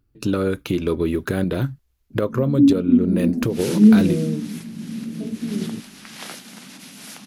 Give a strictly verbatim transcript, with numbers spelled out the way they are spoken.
loyo ki lobo Uganda dok romo jolo nen tuko alip